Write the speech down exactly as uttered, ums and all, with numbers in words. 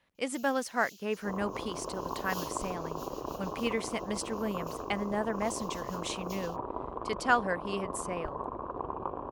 Isabella's heart gave her no peace till the time of sailing, when Peter sent Mister Williams and another messenger whom she knew to tell her he had sailed.